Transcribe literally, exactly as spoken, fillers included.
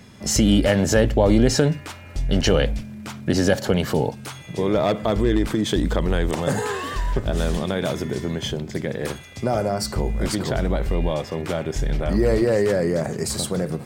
C E N Z while you listen. Enjoy. This is F twenty-four. Well, look, I, I really appreciate you coming over, man. And um, I know that was a bit of a mission to get here. No, no, that's cool. We've that's been cool. chatting about it for a while, so I'm glad we're sitting down. Yeah, yeah, yeah, yeah. It's just whenever